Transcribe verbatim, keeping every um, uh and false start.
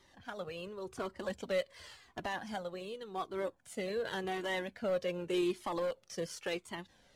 Halloween. We'll talk a little bit about Helloween and what they're up to. I know they're recording the follow-up to Straight Out